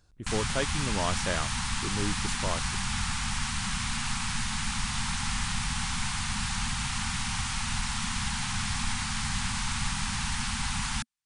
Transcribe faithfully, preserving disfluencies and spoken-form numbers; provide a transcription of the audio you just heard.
Before taking the rice out, remove the spices.